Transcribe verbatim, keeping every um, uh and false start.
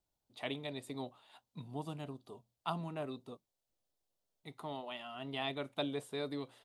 Sharingan es así como, modo Naruto, amo Naruto. Es como, weón, ya corta el deseo, tipo,